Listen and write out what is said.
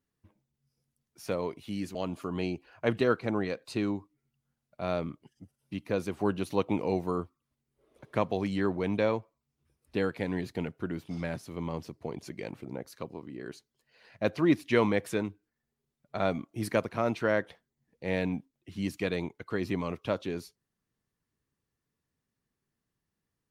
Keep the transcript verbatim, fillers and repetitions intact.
So he's one for me. I have Derrick Henry at two. Um, because if we're just looking over a couple of year window, Derrick Henry is going to produce massive amounts of points again for the next couple of years. At three, it's Joe Mixon. Um, he's got the contract and he's getting a crazy amount of touches.